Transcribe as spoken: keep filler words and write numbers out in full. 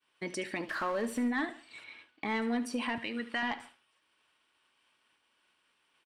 the different colors in that. And once you're happy with that,